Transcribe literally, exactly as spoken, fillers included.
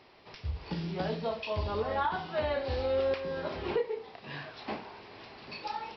Nhớ giọt con nó lấy áp về